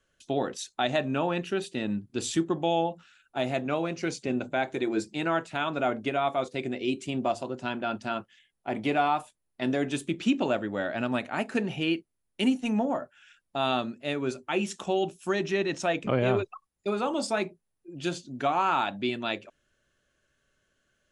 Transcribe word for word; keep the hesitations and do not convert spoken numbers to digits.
sports. I had no interest in the Super Bowl. I had no interest in the fact that it was in our town, that I would get off. I was taking the eighteen bus all the time downtown. I'd get off and there'd just be people everywhere. And I'm like, I couldn't hate anything more. Um, it was ice cold, frigid. It's like, oh, yeah. it was, it was almost like just God being like,